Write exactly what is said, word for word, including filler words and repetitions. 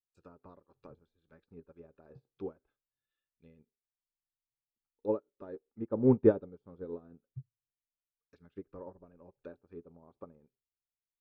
se tarkoittaisi, jos esimerkiksi niiltä vietäisi tuet. Niin, ole, tai mikä mun tietämys on sellainen, esimerkiksi Viktor Orbanin otteesta siitä maasta, niin